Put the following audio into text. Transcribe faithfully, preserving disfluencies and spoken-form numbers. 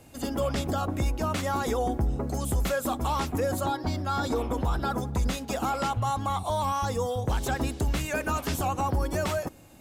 Ndo nitapiga myayo kuhusu pesa, ah pesa ninayo, ndo maana ruti nyingi Alabama, Ohio. Wacha nitumie na zisaka mwenyewe.